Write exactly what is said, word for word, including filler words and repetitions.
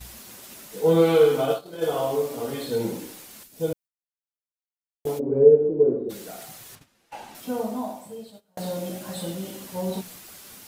오늘 말씀에 나오는 다윗은 현장에 숨어 있습니다.